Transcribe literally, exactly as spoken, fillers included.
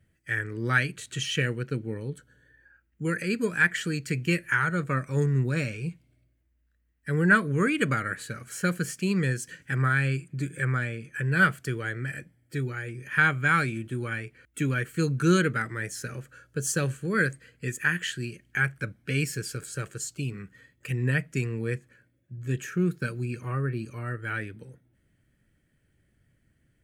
and light to share with the world, we're able actually to get out of our own way, and we're not worried about ourselves. Self-esteem is, am I do, am I enough? Do I do I have value? Do I do I feel good about myself? But self-worth is actually at the basis of self-esteem, connecting with the truth that we already are valuable.